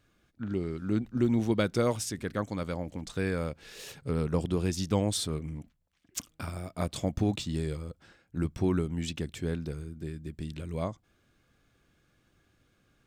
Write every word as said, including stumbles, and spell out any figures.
Le, le, le nouveau batteur, c'est quelqu'un qu'on avait rencontré euh, euh, lors de résidences euh, à, à Trampeau, qui est euh, le pôle musique actuelle de, de, des Pays de la Loire.